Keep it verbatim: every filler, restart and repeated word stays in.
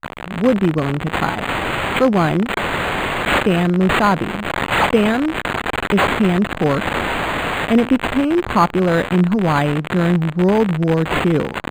would be willing to try. For one, Spam Musabi. Spam is canned pork, and it became popular in Hawaii during World War Two.